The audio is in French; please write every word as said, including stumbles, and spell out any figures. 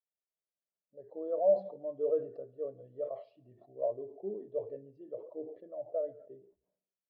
La cohérence commanderait d'établir une hiérarchie des pouvoirs locaux et d'organiser leur complémentarité.